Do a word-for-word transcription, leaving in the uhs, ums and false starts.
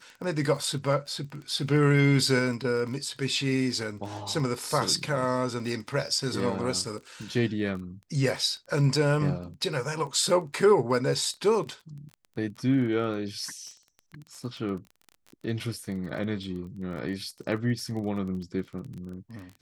I mean, they've got Subaru, Subarus and uh, Mitsubishis and wow, some of the fast so cars and the Imprezas and yeah. all the rest of it. J D M. Yes. And, um, yeah. you know, they look so cool when they're stood. They do, yeah. It's just such a interesting energy. You know, it's just, every single one of them is different. You know? mm.